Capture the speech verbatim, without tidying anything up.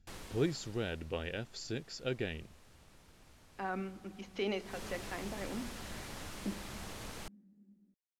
Please read by F six again. Ähm, und die Szene ist halt sehr klein bei uns.